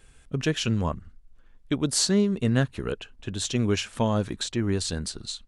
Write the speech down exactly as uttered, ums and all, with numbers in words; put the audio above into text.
Objection one. It would seem inaccurate to distinguish five exterior senses.